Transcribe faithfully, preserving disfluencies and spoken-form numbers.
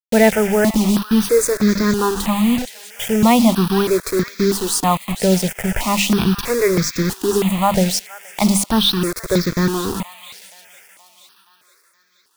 Whatever were the weaknesses of Madame Montoni, she might have avoided to accuse herself of those of compassion and tenderness to the feelings of others, and especially to those of Emily.